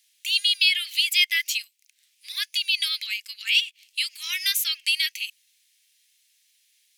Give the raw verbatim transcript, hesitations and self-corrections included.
तिमी मेरो विजेता थियौ। म तिमी नभएको भए यो गर्न सक्दिन थिए।